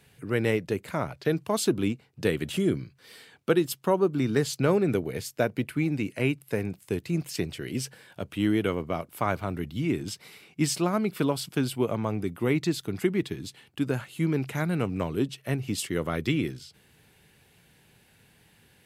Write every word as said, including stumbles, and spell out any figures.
René Descartes, and possibly David Hume. But it's probably less known in the West that between the eighth and thirteenth centuries, a period of about five hundred years, Islamic philosophers were among the greatest contributors to the human canon of knowledge and history of ideas.